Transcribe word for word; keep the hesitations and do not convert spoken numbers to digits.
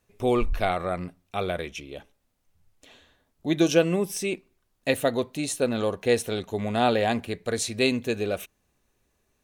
Paul Carran alla regia. Guido Giannuzzi è fagottista nell'orchestra del Comunale e anche presidente della